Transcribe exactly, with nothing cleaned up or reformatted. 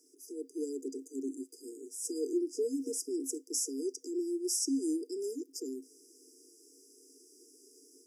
c o p o dot co dot u k. So enjoy this month's episode, and I will see you on the outro.